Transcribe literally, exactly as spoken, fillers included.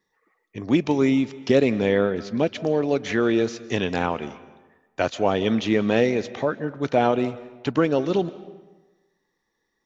And we believe getting there is much more luxurious in an Audi. That's why M G M A has partnered with Audi to bring a little